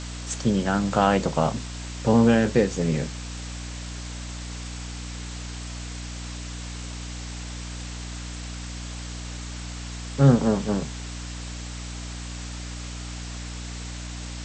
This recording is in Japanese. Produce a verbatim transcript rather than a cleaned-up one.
月に何回とか、どのぐらいのペースで見る？うんうんうん。